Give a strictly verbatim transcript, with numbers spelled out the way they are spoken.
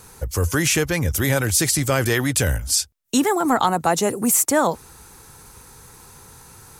For free shipping and three sixty-five day returns. Even when we're on a budget, we still...